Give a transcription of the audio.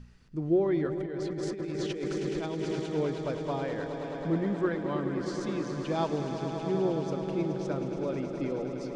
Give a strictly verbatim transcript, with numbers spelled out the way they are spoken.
The warrior fears whose cities shakes and towns destroys by fire. Maneuvering armies seize javelins and funerals of kings on bloody fields.